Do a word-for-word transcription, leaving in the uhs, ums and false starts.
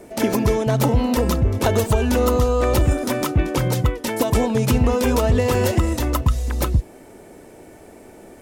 Even though na Congo, I go follow. So for me, Kimbo, we wale.